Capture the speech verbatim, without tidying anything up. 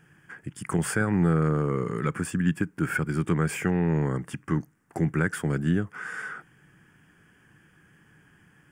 et qui concerne euh, la possibilité de faire des automations un petit peu complexes, on va dire,